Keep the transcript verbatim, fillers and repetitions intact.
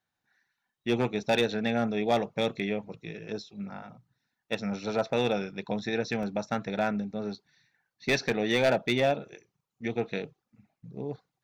Yo creo que estarías renegando igual o peor que yo, porque es una, es una raspadura de, de consideración, es bastante grande. Entonces, si es que lo llegara a pillar, eh, yo creo que uf,